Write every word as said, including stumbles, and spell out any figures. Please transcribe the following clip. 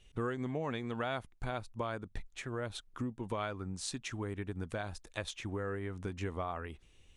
During the morning, the raft passed by the picturesque group of islands situated in the vast estuary of the Javari.